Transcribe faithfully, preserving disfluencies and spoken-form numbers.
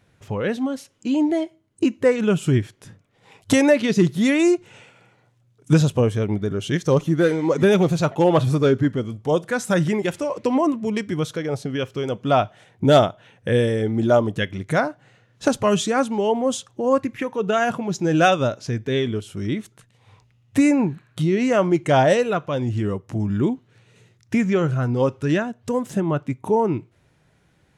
φορές μας είναι η Taylor Swift. Και ναι, κυρίες και κύριοι, δεν σας παρουσιάζουμε την Taylor Swift, όχι, δεν, δεν έχουμε φτάσει ακόμα σε αυτό το επίπεδο του podcast. Θα γίνει και αυτό. Το μόνο που λείπει βασικά για να συμβεί αυτό είναι απλά να ε, μιλάμε και αγγλικά. Σας παρουσιάζουμε όμως ό,τι πιο κοντά έχουμε στην Ελλάδα σε Taylor Swift, την κυρία Μικαέλα Πανηγυροπούλου, τη διοργανώτρια των θεματικών